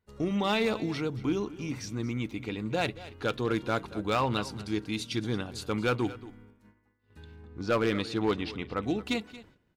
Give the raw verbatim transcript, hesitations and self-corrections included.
У майя уже был их знаменитый календарь, который так пугал нас в две тысячи двенадцатом году. За время сегодняшней прогулки